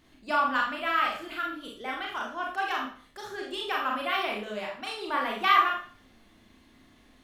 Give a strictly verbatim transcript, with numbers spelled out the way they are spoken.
ยอมรับไม่ได้คือทำผิดแล้วไม่ขอโทษก็ยอมก็คือยิ่งยอมรับไม่ได้ใหญ่เลยอ่ะไม่มีมารยาทมาก